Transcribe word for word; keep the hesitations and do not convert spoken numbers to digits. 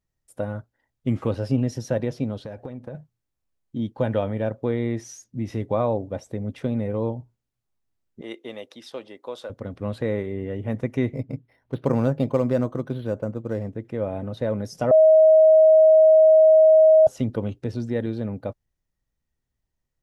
está en cosas innecesarias y no se da cuenta. Y cuando va a mirar, pues dice, wow, gasté mucho dinero eh, en X o Y cosa. Por ejemplo, no sé, hay gente que, pues por lo menos aquí en Colombia no creo que suceda tanto, pero hay gente que va, no sé, a un Starbucks, cinco mil pesos diarios en un café.